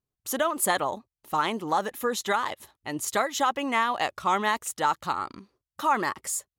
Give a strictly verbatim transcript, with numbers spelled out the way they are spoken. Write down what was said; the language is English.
So don't settle. Find love at first drive and start shopping now at CarMax dot com. CarMax,